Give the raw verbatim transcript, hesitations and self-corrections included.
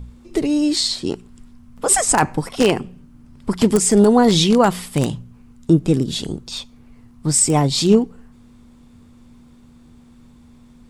Triste. Você sabe por quê? Porque você não agiu a fé inteligente. Você agiu